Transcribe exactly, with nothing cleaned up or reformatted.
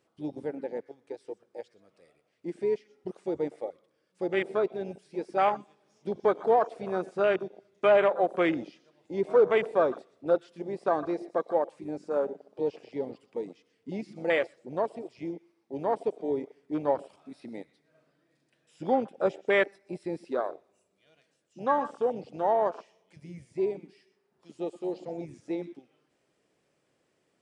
pelo Governo da República sobre esta matéria. E fez porque foi bem feito. Foi bem feito na negociação do pacote financeiro para o país. E foi bem feito na distribuição desse pacote financeiro pelas regiões do país. E isso merece o nosso elogio, o nosso apoio e o nosso reconhecimento. Segundo aspecto essencial. Não somos nós que dizemos que os Açores são um exemplo